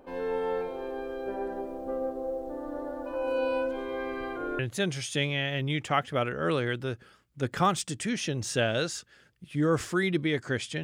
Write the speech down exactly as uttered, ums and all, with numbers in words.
It's interesting, and you talked about it earlier, the, the Constitution says you're free to be a Christian.